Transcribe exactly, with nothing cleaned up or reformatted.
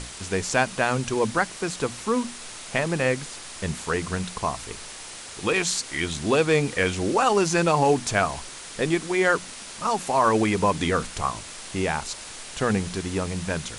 as they sat down to a breakfast of fruit, ham and eggs, and fragrant coffee. This is living as well as in a hotel, and yet we are, how far are we above the Earth, Tom? He asked, turning to the young inventor.